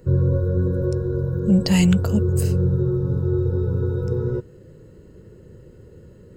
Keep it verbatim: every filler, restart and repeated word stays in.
und deinen Kopf.